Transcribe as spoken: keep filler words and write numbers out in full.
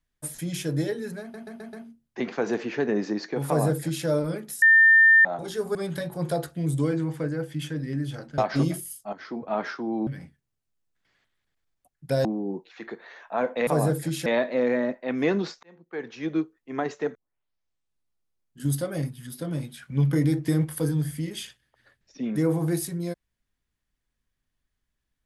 ficha deles, né? Tem que fazer a ficha deles, é isso que eu ia Vou fazer falar, a cara. ficha antes. Tá. Hoje eu vou entrar em contato com os dois e vou fazer a ficha deles já também. Acho, E f- acho, acho também. Daí o que fica. ah, É, fazer a falar, cara, ficha é, é, é menos tempo perdido e mais tempo. justamente, justamente. Não perder tempo fazendo ficha. Daí Sim. eu vou ver se minha